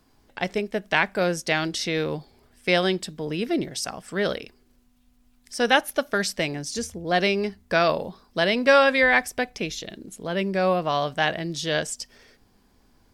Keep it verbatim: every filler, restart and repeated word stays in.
I think that that goes down to failing to believe in yourself, really. So that's the first thing, is just letting go, letting go of your expectations, letting go of all of that, and just